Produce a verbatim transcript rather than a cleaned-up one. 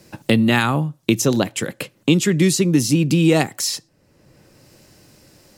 And now it's electric. Introducing the Z D X.